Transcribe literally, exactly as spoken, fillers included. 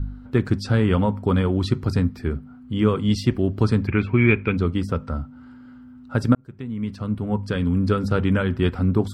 그때 그 차의 영업권의 오십 퍼센트, 이어 이십오 퍼센트를 소유했던 적이 있었다. 하지만 그땐 이미 전 동업자인 운전사 리날디의 단독